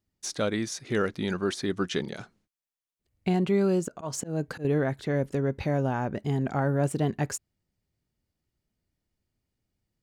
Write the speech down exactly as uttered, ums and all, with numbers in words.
studies here at the University of Virginia. Andrew is also a co-director of the Repair Lab and our resident expert